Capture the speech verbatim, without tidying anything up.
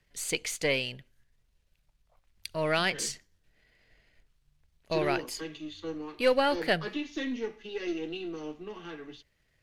sixteen. All right. Okay. All right. Thank you so much. You're welcome. Um, I did send your P A an email. I've not had a response.